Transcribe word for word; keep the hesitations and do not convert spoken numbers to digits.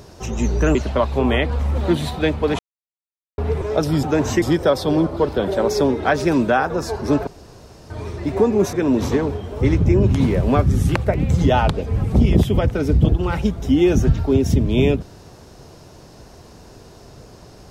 de trânsito pela Comec, para os estudantes poderem chegar. As visitantes visitas, elas são muito importantes, elas são agendadas junto. E quando você chega no museu, ele tem um guia, uma visita guiada, e isso vai trazer toda uma riqueza de conhecimento.